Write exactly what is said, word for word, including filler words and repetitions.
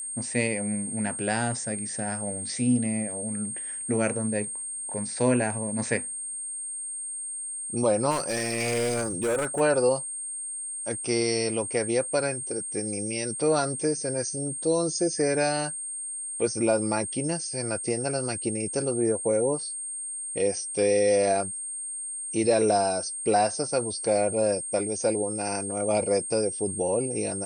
no sé, un- una plaza quizás, o un cine, o un lugar donde hay consolas, o no sé. Bueno, eh, yo recuerdo a que lo que había para entretenimiento antes, en ese entonces, era pues las máquinas en la tienda, las maquinitas, los videojuegos, este, ir a las plazas a buscar eh, tal vez alguna nueva reta de fútbol y